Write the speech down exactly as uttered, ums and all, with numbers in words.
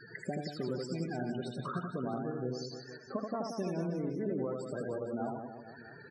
Thanks for listening, and just a quick reminder, this podcast thing only really works by word of mouth.